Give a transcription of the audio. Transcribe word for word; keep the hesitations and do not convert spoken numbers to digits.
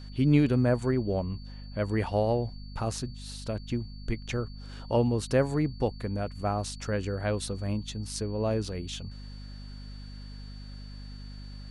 He knew them every one, every hall, passage, statue, picture, almost every book in that vast treasure house of ancient civilization.